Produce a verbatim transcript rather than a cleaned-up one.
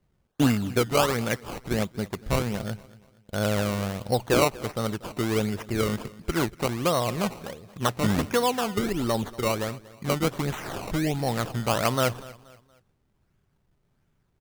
Det drar in extremt mycket pengar. Eh, och är oftast en väldigt stor investering som brukar löna sig. Man kan tycka vad man vill om strögen, men det finns så många som bara,